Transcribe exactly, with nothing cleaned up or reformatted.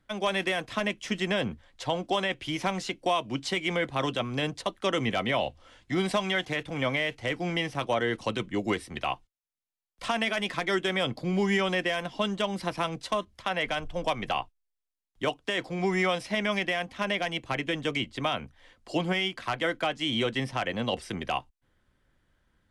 장관에 대한 탄핵 추진은 정권의 비상식과 무책임을 바로잡는 첫걸음이라며 윤석열 대통령의 대국민 사과를 거듭 요구했습니다. 탄핵안이 가결되면 국무위원에 대한 헌정사상 첫 탄핵안 통과입니다. 역대 국무위원 세 명에 대한 탄핵안이 발의된 적이 있지만 본회의 가결까지 이어진 사례는 없습니다.